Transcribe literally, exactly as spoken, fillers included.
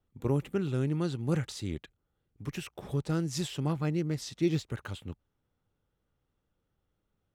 برونٹھمہ لٲنہ منٛز مہ رٹھ سیٹ۔ بہٕ چھس کھوژان ز سہ ما ونہ مےٚ سٹیجس پیٹھ کھسنُک۔